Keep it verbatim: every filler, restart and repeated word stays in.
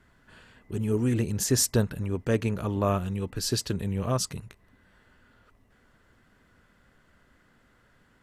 when you're really insistent and you're begging Allah and you're persistent in your asking.